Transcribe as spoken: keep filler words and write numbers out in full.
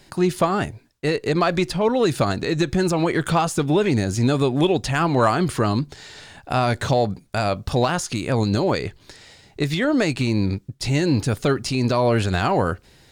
fine. It, it might be totally fine. It depends on what your cost of living is. You know, the little town where I'm from uh, called uh, Pulaski, Illinois, if you're making ten to thirteen dollars an hour,